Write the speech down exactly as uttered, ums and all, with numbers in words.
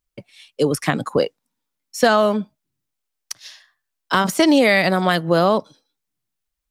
it was kind of quick. So I'm sitting here and I'm like, well,